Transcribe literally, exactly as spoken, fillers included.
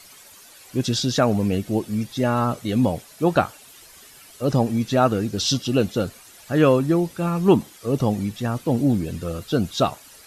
尤其是像我们美国瑜伽联盟 Yoga 儿童瑜伽的一个师资认证，还有 Yoga Room 儿童瑜伽动物园的证照，